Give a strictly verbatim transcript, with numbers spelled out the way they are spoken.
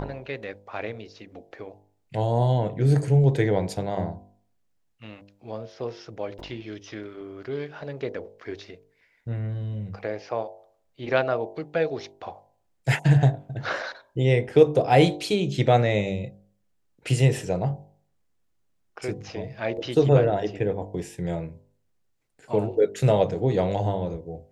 하는 게 내 바램이지, 목표. 아, 요새 그런 거 되게 많잖아. 음, 원소스 멀티 유즈를 하는 게 내 목표지. 음, 그래서 일 안 하고 꿀 빨고 싶어. 이게 그것도 아이피 기반의 비즈니스잖아? 즉, 그렇지. 뭐, 아이피 웹소설이랑 기반이지. 아이피를 갖고 있으면 그거를 어, 웹툰화가 되고 영화화가 되고